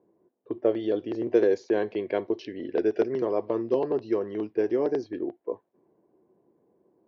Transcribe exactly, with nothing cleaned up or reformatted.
Tuttavia il disinteresse anche in campo civile determinò l'abbandono di ogni ulteriore sviluppo.